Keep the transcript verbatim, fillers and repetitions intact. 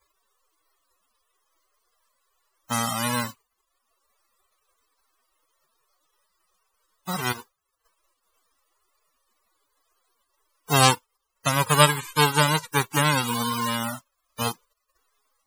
Ha, aynen. Abi, o, ben o kadar güçlü olacağını hiç beklemiyordum onun ya.